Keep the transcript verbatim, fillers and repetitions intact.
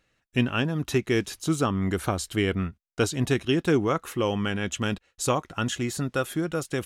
in einem Ticket zusammengefasst werden. Das integrierte Workflow-Management sorgt anschließend dafür, dass der